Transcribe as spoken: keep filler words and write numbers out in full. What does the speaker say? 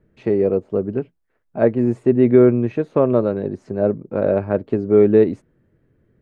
şey yaratılabilir. Herkes istediği görünüşe sonradan erisin. Her, e, herkes böyle